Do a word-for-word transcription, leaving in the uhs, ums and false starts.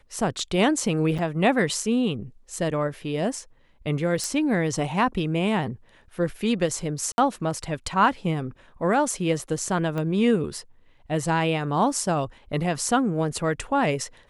"Such dancing we have never seen," said Orpheus, "and your singer is a happy man, for Phoebus himself must have taught him, or else he is the son of a muse. As I am also, and have sung once or twice,